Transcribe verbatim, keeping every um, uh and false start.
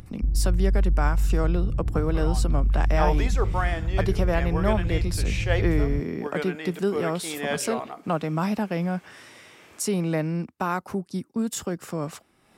så virker det bare fjollet at prøve at lade som om der er en. Og det kan være en enorm lettelse. Øh, og det, det ved jeg også for mig selv, når det er mig, der ringer til en eller anden, bare kunne give udtryk for